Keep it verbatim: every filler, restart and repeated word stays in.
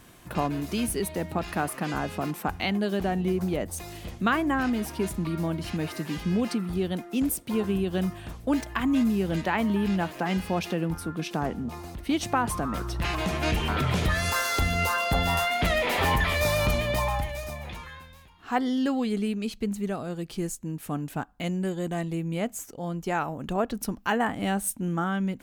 Dies ist der Podcast-Kanal von Verändere dein Leben jetzt. Mein Name ist Kirsten Biemer und ich möchte dich motivieren, inspirieren und animieren, dein Leben nach deinen Vorstellungen zu gestalten. Viel Spaß damit! Hallo ihr Lieben, ich bin's wieder, eure Kirsten von Verändere dein Leben jetzt und ja, und heute zum allerersten Mal mit